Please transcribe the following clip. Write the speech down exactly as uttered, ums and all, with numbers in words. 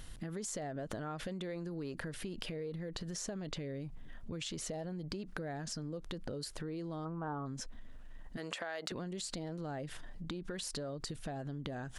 Every Sabbath, and often during the week, her feet carried her to the cemetery, where she sat in the deep grass and looked at those three long mounds, and tried to understand life, deeper still to fathom death.